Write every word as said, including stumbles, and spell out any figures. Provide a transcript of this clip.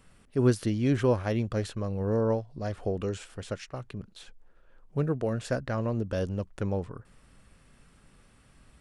It was the usual hiding place among rural life holders for such documents. Winterbourne sat down on the bed and looked them over.